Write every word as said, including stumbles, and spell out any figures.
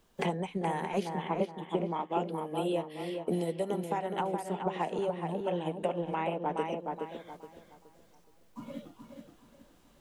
ان احنا عشنا حاجات كتير مع بعض، وان هي ان دول فعلا اول صحبة حقيقية، وان هم اللي هيفضلوا معايا بعد كده.